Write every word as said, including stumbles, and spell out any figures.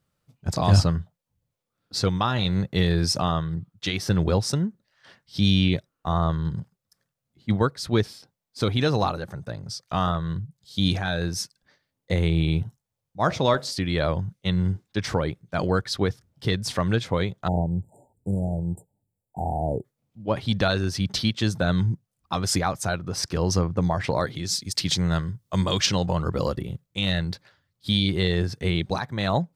That's awesome. Yeah. So mine is um, Jason Wilson. He um, he works with, so he does a lot of different things. Um, he has a martial arts studio in Detroit that works with kids from Detroit. Um, and uh, what he does is he teaches them, obviously outside of the skills of the martial art, he's he's teaching them emotional vulnerability. And he is a black male